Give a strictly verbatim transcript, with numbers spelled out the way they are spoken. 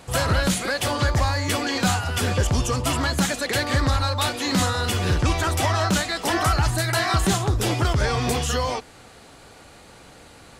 Respeto de paz y unidad. Escucho en tus mensajes se cree quemar al Batman. Luchas por el reggae contra la segregación. Pero veo mucho